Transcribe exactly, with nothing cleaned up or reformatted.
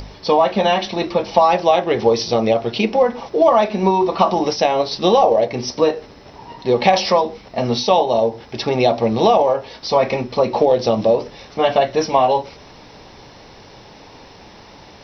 So I can actually put five library voices on the upper keyboard, or I can move a couple of the sounds to the lower. I can split the orchestral and the solo between the upper and the lower, so I can play chords on both. As a matter of fact, this model